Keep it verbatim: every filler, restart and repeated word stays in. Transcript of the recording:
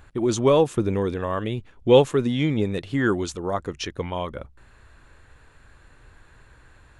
It was well for the Northern Army, well for the Union that here was the Rock of Chickamauga.